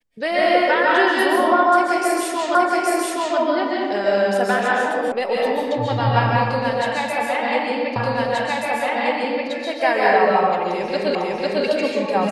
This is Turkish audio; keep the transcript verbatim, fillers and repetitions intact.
Ve bence zor olan tek eksi şu olabilir. Ee, mesela ben şu an ve oturup çıkmadan ben balkondan çıkarsam eğer, balkondan çıkarsam eğer, yemek için tekrar yol almam gerekiyor. Bu da tabii ki çok imkansız.